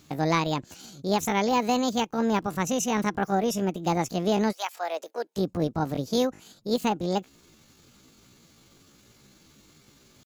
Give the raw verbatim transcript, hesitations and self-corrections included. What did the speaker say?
δολάρια. Η Αυστραλία δεν έχει ακόμη αποφασίσει αν θα προχωρήσει με την κατασκευή ενός διαφορετικού τύπου υποβρυχίου ή θα επιλέξει